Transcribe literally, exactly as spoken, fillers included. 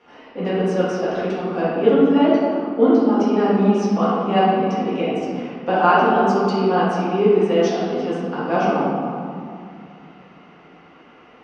In der Bezirksvertretung Köln-Ehrenfeld und Martina Nies von Herdenintelligenz, Beraterin zum Thema zivilgesellschaftliches Engagement.